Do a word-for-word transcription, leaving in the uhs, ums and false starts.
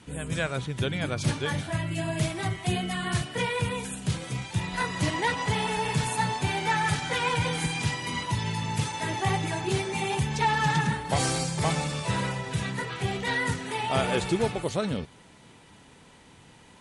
Mira, mira la sintonía, la sintonía. Ah, estuvo pocos años.